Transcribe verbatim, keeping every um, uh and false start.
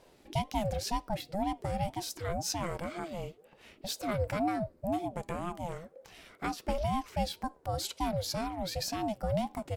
क्या केंद्र से कुछ दूरी पर एक स्थान से आ रहा है। स्थान का नाम नहीं बताया गया। आज पहले एक फेसबुक पोस्ट के अनुसार रूसी सैनिकों ने